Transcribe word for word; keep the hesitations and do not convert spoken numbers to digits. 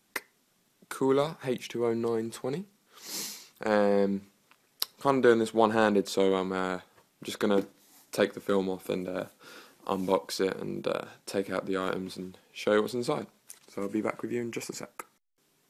Cooler H two O nine twenty. Um, kind of doing this one-handed, so I'm uh, just gonna take the film off and uh, unbox it and uh, take out the items and show you what's inside. So I'll be back with you in just a sec.